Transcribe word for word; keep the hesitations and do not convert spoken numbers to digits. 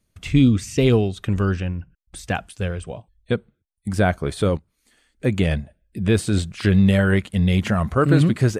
two sales conversion steps there as well. Yep, exactly. So again, this is generic in nature on purpose mm-hmm. because